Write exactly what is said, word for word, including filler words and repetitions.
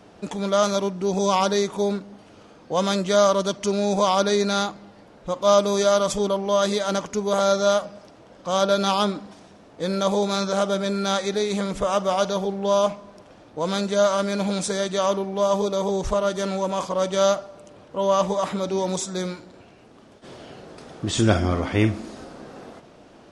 منكم لا نرده عليكم ومن جاء رددتموه علينا. فقالوا يا رسول الله أنكتب هذا؟ قال نعم، إنه من ذهب منا إليهم فأبعده الله، ومن جاء منهم سيجعل الله له فرجا ومخرجا. رواه أحمد ومسلم. بسم الله الرحمن الرحيم.